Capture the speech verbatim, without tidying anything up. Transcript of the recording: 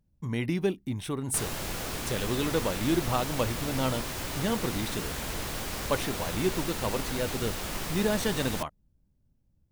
മെഡിവെൽ insurance ചെലവുകളുടെ വലിയൊരു ഭാഗം വഹിക്കുമെന്നാണ് ഞാൻ പ്രതീക്ഷിച്ചത്, പക്ഷേ വലിയ തുക കവർ ചെയ്യാത്തത് നിരാശാജനകമാണ്.